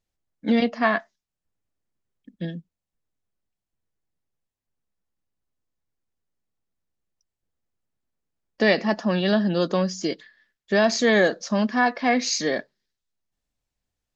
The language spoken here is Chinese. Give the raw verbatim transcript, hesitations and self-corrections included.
因为它，嗯，对，它统一了很多东西，主要是从它开始。